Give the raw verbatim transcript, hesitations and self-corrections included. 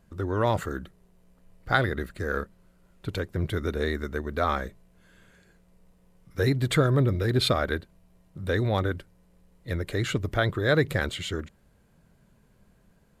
They were offered palliative care to take them to the day that they would die. They determined and they decided they wanted, in the case of the pancreatic cancer surgery,